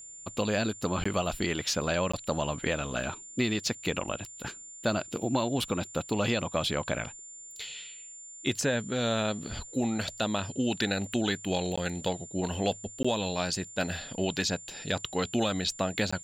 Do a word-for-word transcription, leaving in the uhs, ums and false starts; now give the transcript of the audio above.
Mutta oli älyttömän hyvällä fiiliksellä ja odottavalla mielellä ja niin itsekin olen, että tänä, mä uskon, että tulee hieno kausi Jokerille. Itse kun tämä uutinen tuli tuolloin toukokuun loppupuolella ja sitten uutiset jatkoi tulemistaan kesäkuun